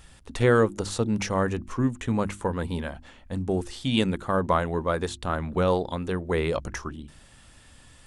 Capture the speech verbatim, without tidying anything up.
The terror of the sudden charge had proved too much for Mahina, and both he and the carbine were by this time well on their way up a tree.